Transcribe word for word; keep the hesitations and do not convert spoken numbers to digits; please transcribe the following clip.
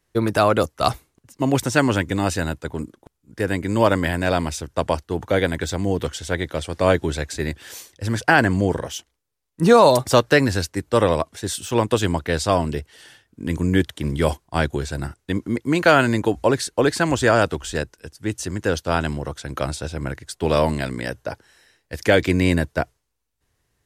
ole mitä odottaa. Mä muistan semmoisenkin asian, että kun tietenkin nuoren miehen elämässä tapahtuu kaikennäköisiä muutoksia, säkin kasvat aikuiseksi, niin esimerkiksi äänen murros. Joo. Sä oot teknisesti todella, siis sulla on tosi makea soundi, niin kuin nytkin jo aikuisena. Niin minkälainen, niin kuin, oliko, oliko semmoisia ajatuksia, että, että vitsi, mitä jos äänenmurroksen kanssa esimerkiksi tulee ongelmia, että, että käykin niin, että